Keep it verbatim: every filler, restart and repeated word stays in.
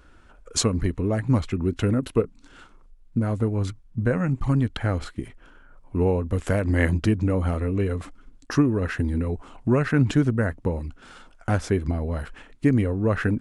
Some people like mustard with turnips, but now there was Baron Poniatowski. Lord, but that man did know how to live. True Russian, you know, Russian to the backbone. I say to my wife, give me a Russian